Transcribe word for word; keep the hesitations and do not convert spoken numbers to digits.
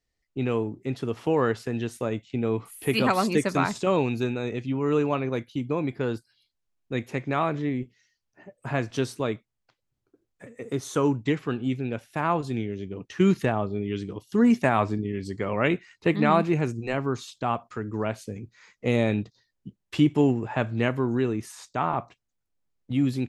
you know, into the forest and just like, you know, pick See up sticks and stones. And uh, if you really want to like keep going, because like technology has just like, it's so different even a thousand years ago, two thousand years ago, three thousand years ago, right? Technology mm-hmm. has never stopped progressing, and people have never really stopped using